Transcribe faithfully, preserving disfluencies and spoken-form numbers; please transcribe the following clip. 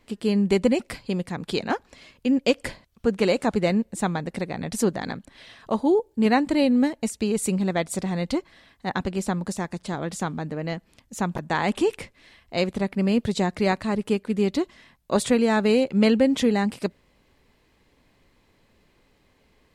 කිකින් දෙදෙනෙක් හිමිකම් කියන. ඉන් එක් පුද්ගලයෙක් අපි දැන් සම්බන්ධ කරගන්නට සූදානම්. ඔහු නිරන්තරයෙන්ම එස් බී එස් සිංහල වැඩසටහනට අපගේ සම්මුඛ සාකච්ඡාවලට සම්බන්ධ වන සම්පත්දායකෙක්. ඒ විතරක් නෙමෙයි ප්‍රජාක්‍රියාකාරිකයෙක් විදියට ඕස්ට්‍රේලියාවේ මෙල්බන් ශ්‍රී ලාංකික